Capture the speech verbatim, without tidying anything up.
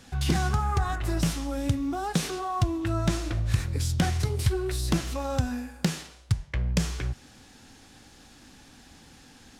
Can I ride this way much longer, expecting to survive?